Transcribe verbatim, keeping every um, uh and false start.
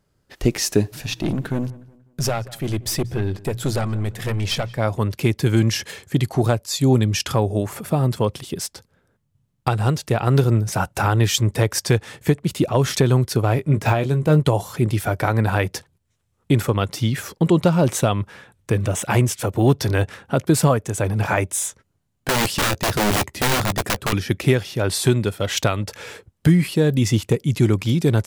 Texte verstehen können. Sagt Philipp Sippel, der zusammen mit Remy Schackar und Käthe Wünsch für die Kuration im Strauhof verantwortlich ist. Anhand der anderen satanischen Texte führt mich die Ausstellung zu weiten Teilen dann doch in die Vergangenheit. Informativ und unterhaltsam, denn das einst Verbotene hat bis heute seinen Reiz. Bücher, deren Lektüre die katholische Kirche als Sünde verstand, Bücher, die sich der Ideologie der